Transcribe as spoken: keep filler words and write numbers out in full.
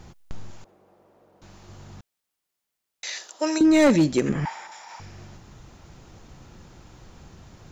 У меня, видимо.